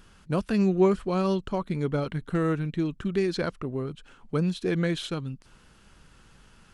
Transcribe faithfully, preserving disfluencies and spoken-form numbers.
Nothing worthwhile talking about occurred until two days afterwards, Wednesday, May seventh.